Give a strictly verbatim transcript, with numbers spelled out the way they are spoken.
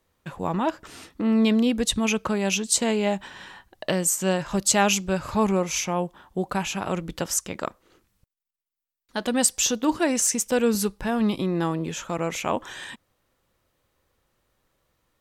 łamach. Niemniej być może kojarzycie je z chociażby horror show Łukasza Orbitowskiego. Natomiast Przyducha jest historią zupełnie inną niż horror show.